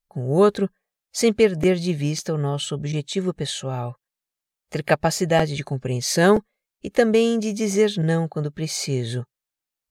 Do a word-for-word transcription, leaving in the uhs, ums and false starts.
com o outro, sem perder de vista o nosso objetivo pessoal. Ter capacidade de compreensão e também de dizer não quando preciso.